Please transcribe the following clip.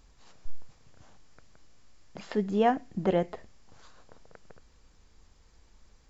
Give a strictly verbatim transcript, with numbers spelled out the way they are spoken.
судья дредд